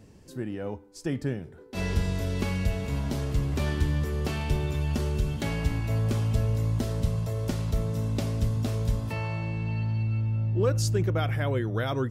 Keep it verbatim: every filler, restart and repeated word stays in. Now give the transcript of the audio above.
This video, stay tuned. Let's think about how a router